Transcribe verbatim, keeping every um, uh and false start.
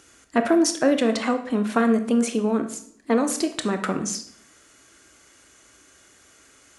I promised Ojo to help him find the things he wants, and I'll stick to my promise.